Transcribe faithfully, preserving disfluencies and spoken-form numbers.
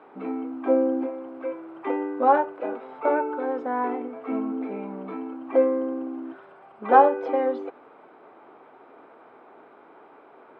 What the fuck was I thinking? Love tears